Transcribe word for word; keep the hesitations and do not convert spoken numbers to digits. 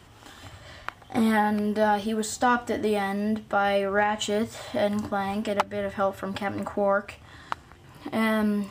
And uh, he was stopped at the end by Ratchet and Clank and a bit of help from Captain Quark. Um,